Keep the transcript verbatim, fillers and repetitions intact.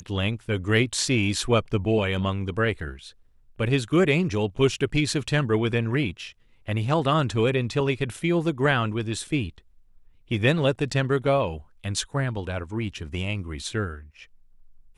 At length a great sea swept the boy among the breakers, but his good angel pushed a piece of timber within reach, and he held on to it until he could feel the ground with his feet. He then let the timber go and scrambled out of reach of the angry surge.